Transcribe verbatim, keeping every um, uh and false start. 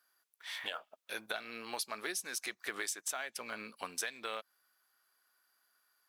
Ja. Dann muss man wissen, es gibt gewisse Zeitungen und Sender,